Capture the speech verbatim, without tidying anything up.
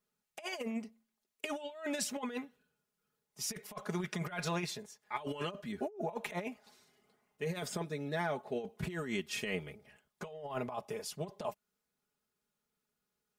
And it will earn this woman the Sick Fuck of the Week. Congratulations. I'll one-up you. Ooh, okay. They have something now called period shaming. Go on about this. What the f-